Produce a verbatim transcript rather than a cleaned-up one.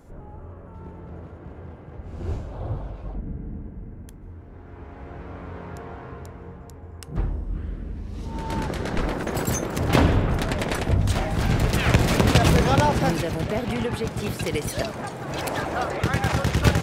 Nous avons perdu l'objectif Célestin.